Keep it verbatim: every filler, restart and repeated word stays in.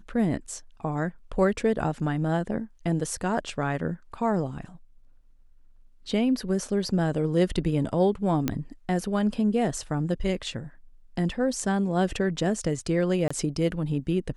prints are Portrait of My Mother and the Scotch writer Carlyle. James Whistler's mother lived to be an old woman, as one can guess from the picture, and her son loved her just as dearly as he did when he beat the